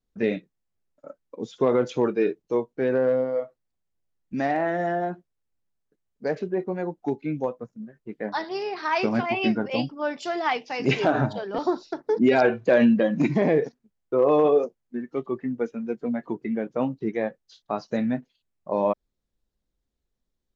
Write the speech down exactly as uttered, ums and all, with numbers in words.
दें, उसको अगर छोड़ दे तो फिर अ, मैं, वैसे देखो मेरे को कुकिंग बहुत पसंद है, ठीक है, अरे हाई तो मैं कुकिंग फाइव, करता हूँ। एक वर्चुअल हाई फाइव दे दो या चलो। या डन डन। तो मेरे को कुकिंग पसंद है तो मैं कुकिंग करता हूँ, ठीक है, फास्ट टाइम में।